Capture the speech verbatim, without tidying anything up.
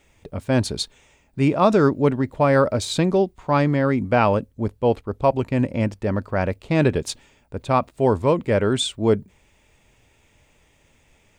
offenses. The other would require a single primary ballot with both Republican and Democratic candidates. The top four vote-getters would